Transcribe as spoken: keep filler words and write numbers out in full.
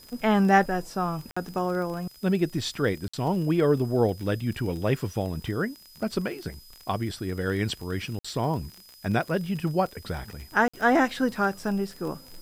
And that that song, Got the Ball Rolling. Let me get this straight. The song We Are the World led you to a life of volunteering? That's amazing. Obviously a very inspirational song. And that led you to what exactly? I, I actually taught Sunday school.